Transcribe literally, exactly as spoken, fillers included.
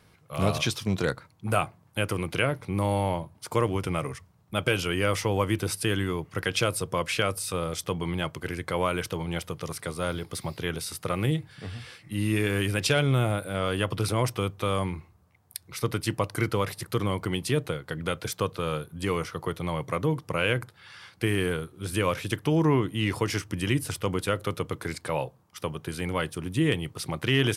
Но а, это чисто внутряк. Да, это внутряк, но скоро будет и наружу. Опять же, я шел в Авито с целью прокачаться, пообщаться, чтобы меня покритиковали, чтобы мне что-то рассказали, посмотрели со стороны. Uh-huh. И изначально э, я подразумевал, что это что-то типа открытого архитектурного комитета, когда ты что-то делаешь, какой-то новый продукт, проект, ты сделал архитектуру и хочешь поделиться, чтобы тебя кто-то покритиковал, чтобы ты заинвайтил людей, они посмотрели,